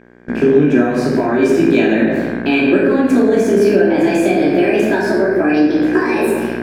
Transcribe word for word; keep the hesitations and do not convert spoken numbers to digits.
True Journal Safaris together, and we're going to listen to, as I said, a very special recording because